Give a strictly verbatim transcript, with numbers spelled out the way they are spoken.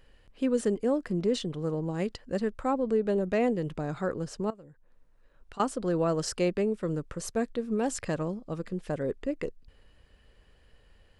He was an ill-conditioned little mite that had probably been abandoned by a heartless mother, possibly while escaping from the prospective mess kettle of a Confederate picket.